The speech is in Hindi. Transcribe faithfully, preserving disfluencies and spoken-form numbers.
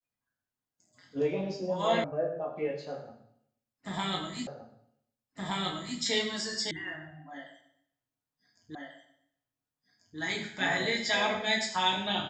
लेकिन इसमें और काफी अच्छा था। हाँ भाई, हाँ भाई, छह में से छह लाइक पहले चार मैच हारना